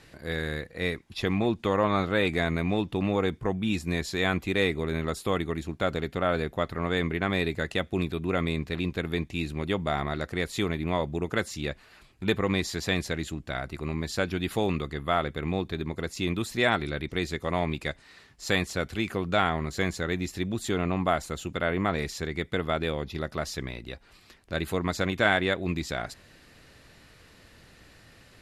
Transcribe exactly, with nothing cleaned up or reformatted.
eh, e c'è molto Ronald Reagan, molto umore pro business e antiregole nello storico risultato elettorale del quattro novembre in America, che ha punito duramente l'interventismo di Obama, la creazione di nuova burocrazia, le promesse senza risultati, con un messaggio di fondo che vale per molte democrazie industriali: la ripresa economica senza trickle down, senza redistribuzione, non basta a superare il malessere che pervade oggi la classe media. La riforma sanitaria, un disastro.